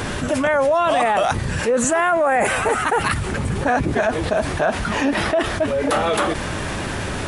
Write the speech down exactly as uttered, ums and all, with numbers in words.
The marijuana at? It's that way.